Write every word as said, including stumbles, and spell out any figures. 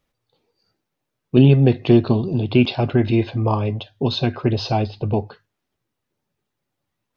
William McDougall in a detailed review for "Mind" also criticized the book.